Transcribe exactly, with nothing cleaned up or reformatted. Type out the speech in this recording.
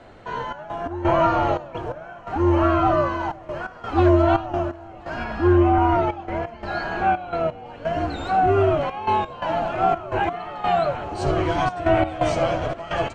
So the guys inside the